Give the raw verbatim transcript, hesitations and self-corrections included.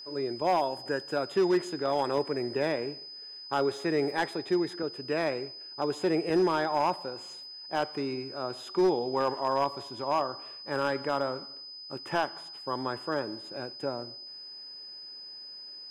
involved that uh, two weeks ago on opening day, I was sitting, actually two weeks ago today, I was sitting in my office at the uh, school where our offices are, and I got a, a text from my friends at uh,